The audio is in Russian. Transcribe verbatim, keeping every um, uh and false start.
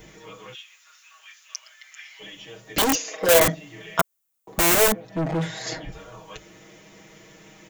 Песня Амунгус.